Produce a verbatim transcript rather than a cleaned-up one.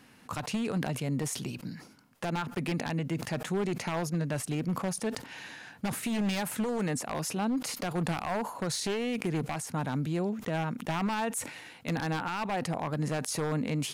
Demokratie und Allendes Leben. Danach beginnt eine Diktatur, die Tausende das Leben kostet. Noch viel mehr flohen ins Ausland, darunter auch José Gribas Marambio, der damals in einer Arbeiterorganisation in